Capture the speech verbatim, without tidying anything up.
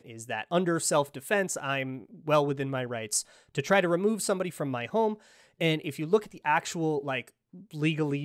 is that under self-defense, I'm well within my rights to try to remove somebody from my home. And if you look at the actual, like, legally